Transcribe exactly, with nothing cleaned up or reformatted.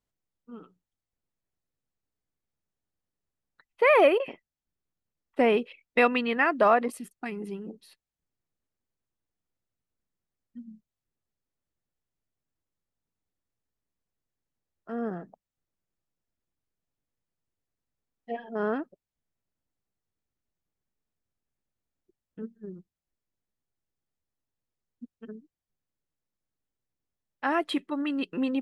Hum. Sei, sei. Meu menino adora esses pãezinhos. Hum. Ah, aham. Uhum. Uhum. Ah, tipo mini, mini